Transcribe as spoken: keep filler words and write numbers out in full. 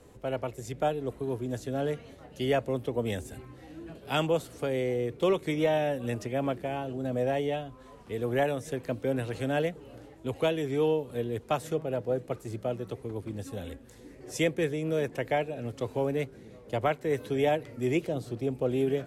para participar en los Juegos Binacionales que ya pronto comienzan. Ambos, fue, todos los que hoy día le entregamos acá alguna medalla, eh, lograron ser campeones regionales, los cuales dio el espacio para poder participar de estos Juegos Binacionales. Siempre es digno de destacar a nuestros jóvenes que, aparte de estudiar, dedican su tiempo libre